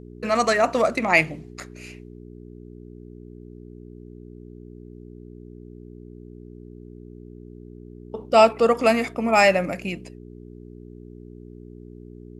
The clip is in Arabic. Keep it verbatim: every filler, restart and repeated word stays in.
ان انا ضيعت وقتي معاهم. قطاع الطرق لن يحكموا العالم اكيد.